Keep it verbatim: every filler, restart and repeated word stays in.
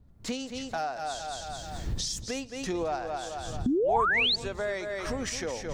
Teach us. Speak to us. Lord, these are very crucial